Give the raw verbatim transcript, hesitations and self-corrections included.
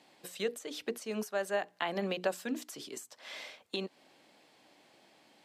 vierzig bzw. ein Meter fünfzig ist. In